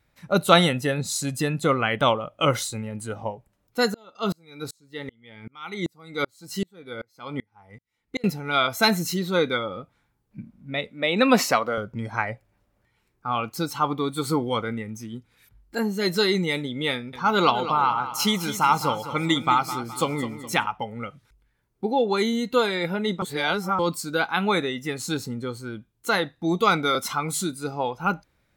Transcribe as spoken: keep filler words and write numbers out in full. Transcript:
而转眼间时间就来到了二十年之后。在这二十年的时间里面，玛丽从一个十七岁的小女孩变成了三十七岁的没没那么小的女孩。好，这差不多就是我的年纪。但是在这一年里面，他的老爸妻子杀手亨利八世终于驾崩了。不过唯一对亨利八世来说值得安慰的一件事情，就是在不断的尝试之后，他